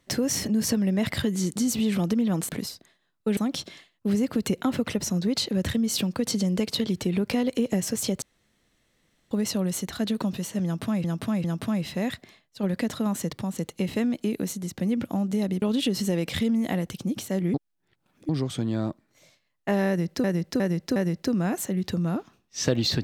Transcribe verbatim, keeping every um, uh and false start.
tous, nous sommes le mercredi dix-huit juin deux mille vingt-trois. Aujourd'hui, vous écoutez Info Club Sandwich, votre émission quotidienne d'actualité locale et associative. Trouvez sur le site radio campus amiens point f r, sur le quatre-vingt-sept point sept F M et aussi disponible en D A B. Aujourd'hui, je suis avec Rémi à la technique. Salut. Bonjour Sonia. Euh, de, to- de, to- de, to- de Thomas. Salut Thomas. Salut Sonia.